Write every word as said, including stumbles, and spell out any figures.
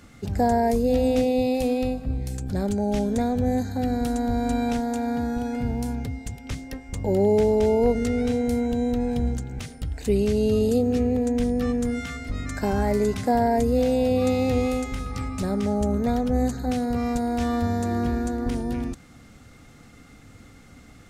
කායේ නමෝ නමः ඕම් ක්‍රීම් කාලිකායේ නමෝ නමः